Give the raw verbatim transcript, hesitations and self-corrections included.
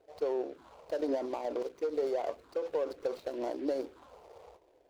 to kadi nga malo tele ya to por to sanga nei